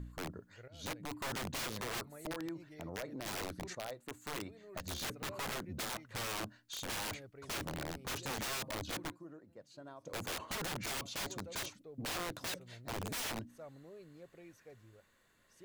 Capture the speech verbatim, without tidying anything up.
Recruiter. ZipRecruiter does the work for you, and right now you can try it for free at ZipRecruiter.com slash Cleveland. Post a job on ZipRecruiter, it gets sent out to over one hundred job sites with just one click, and then